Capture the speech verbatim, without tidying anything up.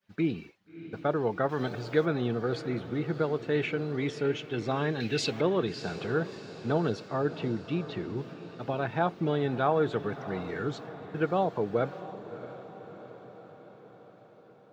B. The federal government has given the university's Rehabilitation, Research, Design, and Disability Center, known as R two D two, about a half million dollars over three years to develop a web